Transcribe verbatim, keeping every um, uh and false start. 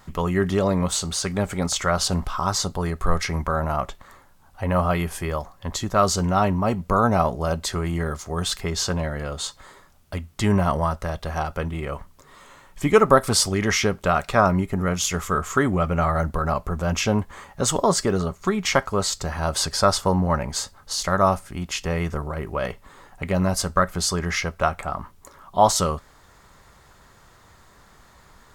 People, you're dealing with some significant stress and possibly approaching burnout. I know how you feel. In two thousand nine, my burnout led to a year of worst-case scenarios. I do not want that to happen to you. If you go to breakfast leadership dot com, you can register for a free webinar on burnout prevention, as well as get a free checklist to have successful mornings. Start off each day the right way. Again, that's at breakfast leadership dot com. Also,